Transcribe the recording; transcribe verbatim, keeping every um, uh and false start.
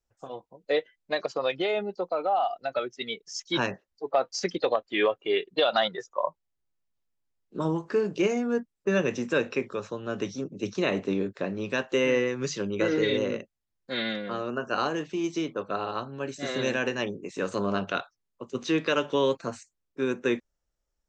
そう。え、なんかそのゲームとかが、なんか別に好きはい。とか、好きとかっていうわけではないんですか？まあ僕、ゲームってなんか実は結構そんなでき、できないというか苦うん。手、むしろ苦手うん。で、うん。あのなんか アールピージー とかあんまりうん。進められないんですよ。そのなんか、途中からこうタスクという